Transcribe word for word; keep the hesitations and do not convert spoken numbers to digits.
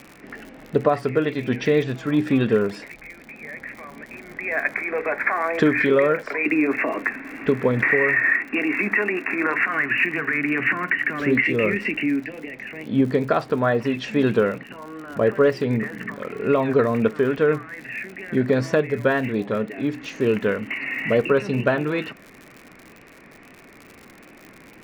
the possibility to change the three filters. two kilohertz, Radio Fox. two point four. It is Italy, Kilo five, Sugar Radio Fox, calling C Q, C Q, Dog X-ray. You can customize each filter by pressing longer on the filter. You can set the bandwidth of each filter by pressing bandwidth.